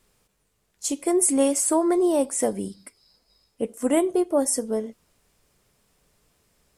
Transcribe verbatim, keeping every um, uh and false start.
Chickens lay so many eggs a week, it wouldn't be possible.